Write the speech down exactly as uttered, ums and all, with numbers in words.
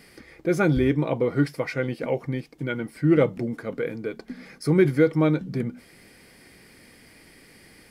der sein Leben aber höchstwahrscheinlich auch nicht in einem Führerbunker beendet. Somit wird man dem